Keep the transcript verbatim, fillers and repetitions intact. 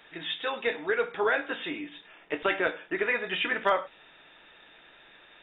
You can still get rid of parentheses. It's like a, you can think of the distributive property